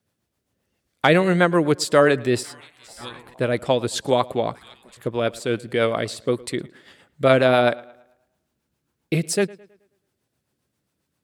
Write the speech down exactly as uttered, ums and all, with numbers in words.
I don't remember what started this that I call the squawk walk, which a couple episodes ago I spoke to. But uh, it's a